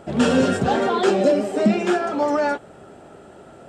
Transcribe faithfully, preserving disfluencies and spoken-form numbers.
They say I'm around.